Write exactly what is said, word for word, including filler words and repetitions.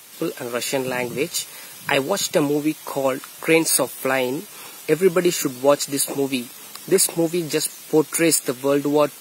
and Russian language. I watched a movie called Cranes of Flying. Everybody should watch this movie. This movie just portrays the World War